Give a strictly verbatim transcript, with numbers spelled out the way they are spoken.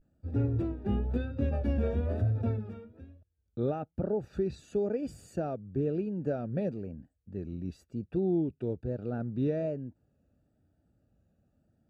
La professoressa Belinda Medlin dell'Istituto per l'Ambiente